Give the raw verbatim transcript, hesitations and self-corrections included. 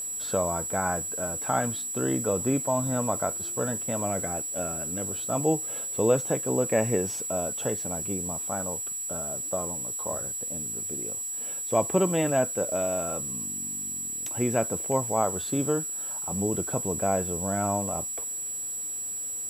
So I got uh, times three, go deep on him. I got the sprinter cam, and I got uh, never stumble. So let's take a look at his uh, traits, and I'll give you my final uh, thought on the card at the end of the video. So I put him in at the, um, he's at the fourth wide receiver. I moved a couple of guys around. I